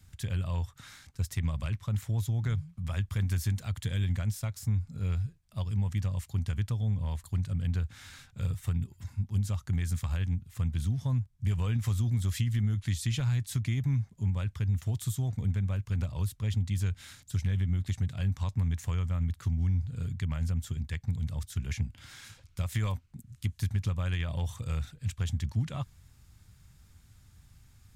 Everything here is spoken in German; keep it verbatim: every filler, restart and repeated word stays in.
Aktuell auch das Thema Waldbrandvorsorge. Waldbrände sind aktuell in ganz Sachsen äh, auch immer wieder aufgrund der Witterung, auch aufgrund am Ende äh, von unsachgemäßem Verhalten von Besuchern. Wir wollen versuchen, so viel wie möglich Sicherheit zu geben, um Waldbränden vorzusorgen und wenn Waldbrände ausbrechen, diese so schnell wie möglich mit allen Partnern, mit Feuerwehren, mit Kommunen äh, gemeinsam zu entdecken und auch zu löschen. Dafür gibt es mittlerweile ja auch äh, entsprechende Gutachten.